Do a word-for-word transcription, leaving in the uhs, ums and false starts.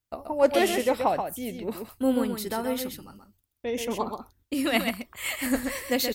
我顿时就好嫉妒。默默，你知道为什么吗？为什么？因为那是